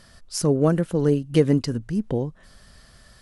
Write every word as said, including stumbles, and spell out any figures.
so wonderfully given to the people,